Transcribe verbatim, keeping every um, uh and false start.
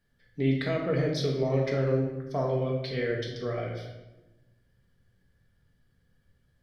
Need comprehensive long-term follow-up care to thrive.